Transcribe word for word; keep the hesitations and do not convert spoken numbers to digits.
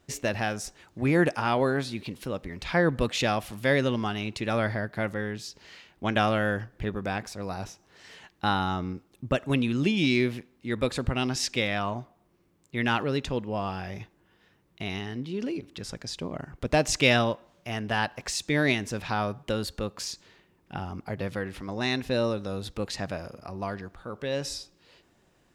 that has weird hours. You can fill up your entire bookshelf for very little money, two dollars hardcovers, one dollar paperbacks or less. Um, but when you leave, your books are put on a scale. You're not really told why. And you leave, just like a store. But that scale and that experience of how those books um, are diverted from a landfill or those books have a, a larger purpose